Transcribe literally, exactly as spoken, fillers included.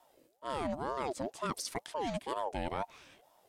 And we'll learn some tips for communicating data